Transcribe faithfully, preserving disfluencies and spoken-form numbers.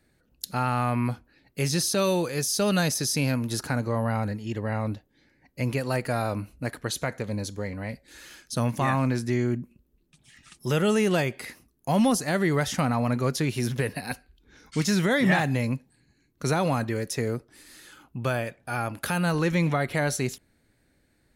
Um, it's just so it's so nice to see him just kind of go around and eat around and get like um like a perspective in his brain, right? So I'm following yeah. this dude. Literally, like almost every restaurant I want to go to, he's been at, which is very yeah. maddening because I want to do it too. But um, kind of living vicariously